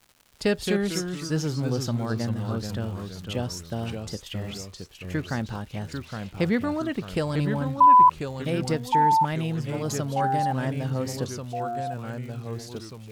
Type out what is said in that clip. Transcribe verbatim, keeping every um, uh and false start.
Tipsters, Tipsters. This is Melissa this is Morgan, Melissa the host Morgan, of Just the Tipsters, Tipsters, True Crime Podcast. True Crime Have you ever wanted to kill anyone? To kill hey, anyone? Tipsters, my name is hey, Melissa Tipsters, Morgan, and I'm the host of Melissa Morgan, and I'm the host of